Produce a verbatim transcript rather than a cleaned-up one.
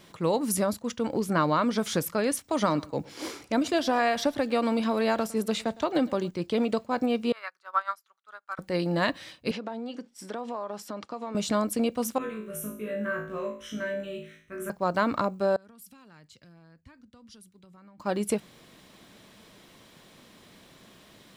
klub, w związku z czym uznałam, że wszystko jest w porządku. Ja myślę, że szef regionu Michał Jaros jest doświadczonym politykiem i dokładnie wie, jak działają struktury partyjne i chyba nikt zdroworozsądkowo myślący nie pozwoliłby sobie na to, przynajmniej tak zakładam, aby rozwalać tak dobrze zbudowaną koalicję.